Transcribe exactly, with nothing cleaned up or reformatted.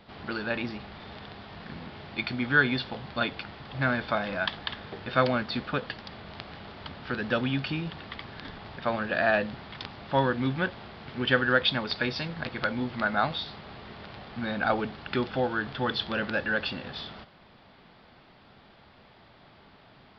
really that easy. It can be very useful. Like now, if I uh, if I wanted to put for the W key, if I wanted to add forward movement, whichever direction I was facing, like if I moved my mouse, then I would go forward towards whatever that direction is.